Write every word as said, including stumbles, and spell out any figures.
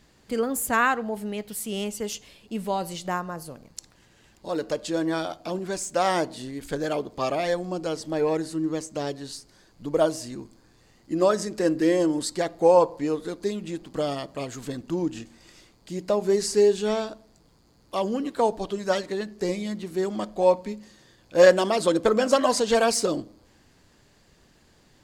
de lançar o movimento Ciências e Vozes da Amazônia? Olha, Tatiane, a Universidade Federal do Pará é uma das maiores universidades do Brasil. E nós entendemos que a COP, eu, eu tenho dito para a juventude, que talvez seja a única oportunidade que a gente tenha de ver uma COP é, na Amazônia, pelo menos a nossa geração.